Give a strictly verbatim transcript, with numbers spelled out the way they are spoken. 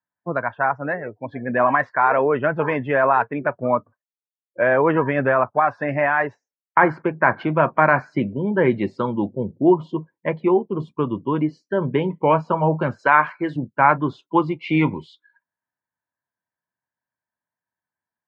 da cachaça, né? Eu consigo vender ela mais cara hoje. Antes eu vendia ela a trinta conto. É, hoje eu vendo ela quase cem reais. A expectativa para a segunda edição do concurso é que outros produtores também possam alcançar resultados positivos.